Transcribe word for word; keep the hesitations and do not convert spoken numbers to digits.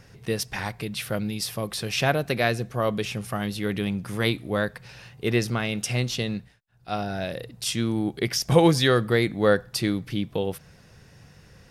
this package from these folks. So shout out the guys at Prohibition Farms. You are doing great work. It is my intention uh, to expose your great work to people.